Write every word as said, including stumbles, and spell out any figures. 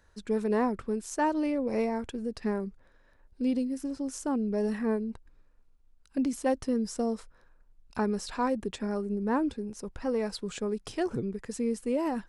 was driven out went sadly away out of the town, leading his little son by the hand. And he said to himself, I must hide the child in the mountains, or Peleus will surely kill him because he is the heir.